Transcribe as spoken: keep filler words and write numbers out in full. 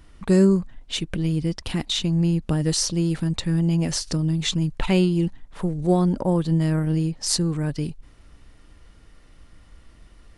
"Go," she pleaded, catching me by the sleeve and turning astonishingly pale for one ordinarily so ruddy.